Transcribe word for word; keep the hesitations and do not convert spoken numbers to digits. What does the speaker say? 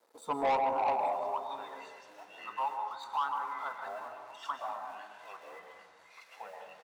Some more forty years, the vault was finally opened in twenty